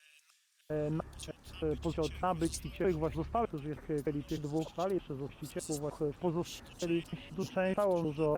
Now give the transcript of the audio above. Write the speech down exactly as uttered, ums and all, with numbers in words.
Powiedział nabyć tych właśnie zostałych, którzy chcieli tych dwóch, ale jeszcze z właścicielów pozostali dużo